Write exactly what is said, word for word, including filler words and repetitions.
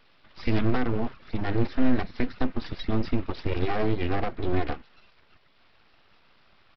Sin embargo, finalizó en la sexta posición sin posibilidad de llegar a primera.